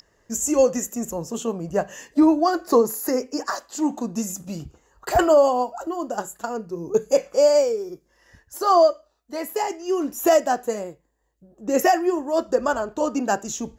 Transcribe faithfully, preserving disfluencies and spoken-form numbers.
You see all these things on social media. You want to say, how true could this be? Kind of, I don't understand though. So they said you said that uh, they said you wrote the man and told him that he should